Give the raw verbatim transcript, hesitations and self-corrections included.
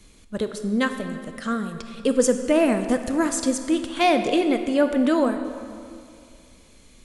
But it was nothing of the kind. It was a bear that thrust his big head in at the open door.